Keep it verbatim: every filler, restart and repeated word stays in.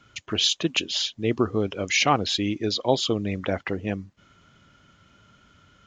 The prestigious neighbourhood of Shaughnessy is also named after him.